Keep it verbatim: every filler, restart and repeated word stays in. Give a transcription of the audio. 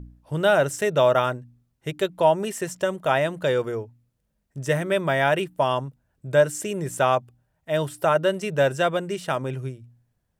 हुन अरिसे दौरानि हिक क़ौमी सिस्टम क़ाइमु कयो वियो, जंहिं में मयारी फ़ार्म दर्सी निसाब ऐं उस्तादनि जी दर्जाबंदी शामिल हुई।